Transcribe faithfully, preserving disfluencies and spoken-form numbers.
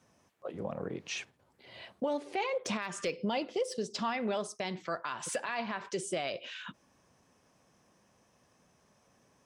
what you want to reach. Well, fantastic, Mike. This was time well spent for us, I have to say.